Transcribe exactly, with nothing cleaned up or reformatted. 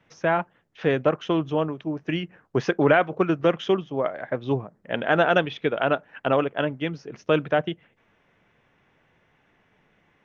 ساعه في دارك سولز واحد و اتنين و تلاتة ولعبوا كل الدارك سولز وحفظوها. يعني انا انا مش كده، انا انا اقول لك انا الجيمز الستايل بتاعتي